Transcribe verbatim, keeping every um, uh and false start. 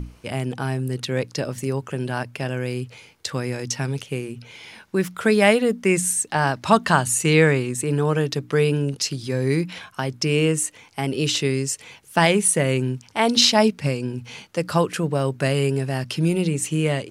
and I'm the director of the Auckland Art Gallery Toi o Tamaki. We've created this uh, podcast series in order to bring to you ideas and issues facing and shaping the cultural well-being of our communities here